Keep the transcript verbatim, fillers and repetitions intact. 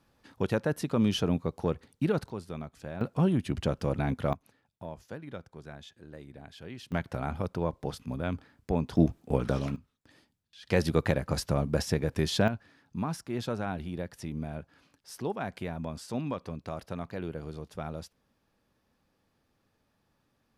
Hogyha tetszik a műsorunk, akkor iratkozzanak fel a YouTube csatornánkra. A feliratkozás leírása is megtalálható a postmodem pont hu oldalon. És kezdjük a kerekasztal beszélgetéssel. Musk és az álhírek címmel. Szlovákiában szombaton tartanak előrehozott választ.